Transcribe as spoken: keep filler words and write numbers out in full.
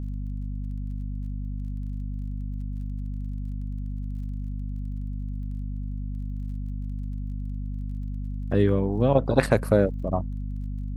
ايوه، وهو تاريخها كفايه بصراحه.